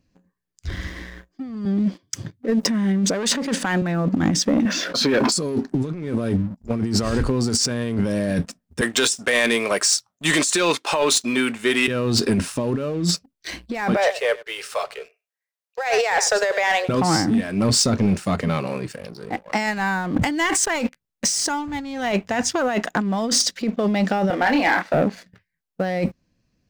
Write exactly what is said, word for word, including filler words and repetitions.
Hmm. Good times. I wish I could find my old MySpace. So yeah. So looking at like one of these articles, it's saying that they're just banning like you can still post nude videos and photos. Yeah, but, but you can't be fucking. Right. Yeah. So they're banning no, porn. Yeah. No sucking and fucking on OnlyFans anymore. And um, and that's like so many like that's what like uh, most people make all the money off of. Like